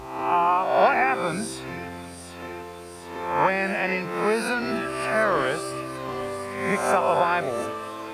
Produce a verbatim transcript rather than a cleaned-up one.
Uh, what happens when an imprisoned terrorist picks up a Bible?